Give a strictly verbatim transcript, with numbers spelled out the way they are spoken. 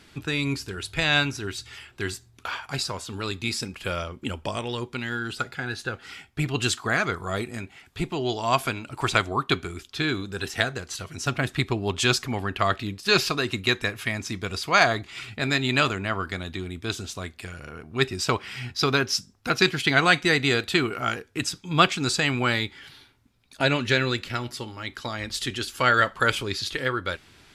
things. There's pens. There's there's I saw some really decent uh, you know bottle openers, that kind of stuff. People just grab it, right? And people will often, of course, I've worked a booth too that has had that stuff, and sometimes people will just come over and talk to you just so they could get that fancy bit of swag, and then you know they're never going to do any business like uh, with you. So so that's that's interesting. I like the idea too. Uh, it's much in the same way. I don't generally counsel my clients to just fire out press releases to everybody.